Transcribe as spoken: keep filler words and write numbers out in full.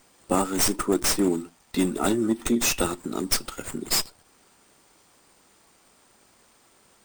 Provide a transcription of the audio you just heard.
Situation, die in allen Mitgliedstaaten anzutreffen ist.